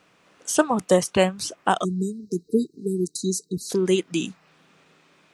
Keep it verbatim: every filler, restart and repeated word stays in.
Some of their stamps are among the great rarities of Philately.